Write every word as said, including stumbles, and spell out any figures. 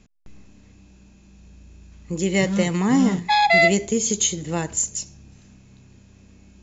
девятое мая две тысячи двадцать